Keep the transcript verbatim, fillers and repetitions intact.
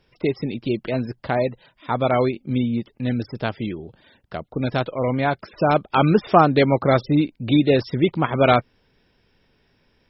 ستيتسن إثيوبيان زكايد حبراوي ميت نمستافيو كاب كونتات أوروميا كساب أمسفان ديمقراسي جيدة سيفيك محبرات